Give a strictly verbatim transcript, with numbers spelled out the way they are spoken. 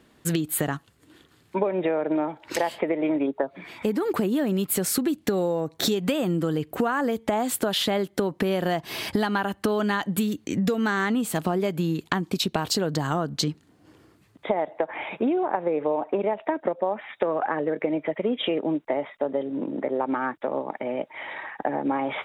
Svizzera. Buongiorno, grazie dell'invito. E dunque io inizio subito chiedendole quale testo ha scelto per la maratona di domani, se ha voglia di anticiparcelo già oggi. Certo, io avevo in realtà proposto alle organizzatrici un testo del, dell'amato e eh, maestro